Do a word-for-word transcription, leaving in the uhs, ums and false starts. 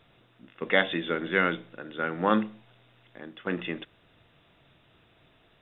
for gases zone zero and zone one, and twenty and